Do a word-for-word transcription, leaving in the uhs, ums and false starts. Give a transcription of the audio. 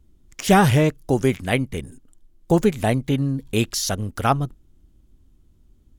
क्या है Covid nineteen? Covid nineteen एक संक्रामक